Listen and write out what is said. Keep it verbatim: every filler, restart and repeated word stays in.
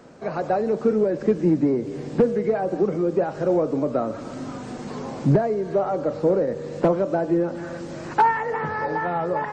haddaadina kori waa iska diidee dambiga aad quruxdoodii aakhiro waa dumadaada daayinba garsoore dalqadaadina